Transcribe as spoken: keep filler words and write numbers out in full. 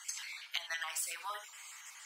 And then I say, well,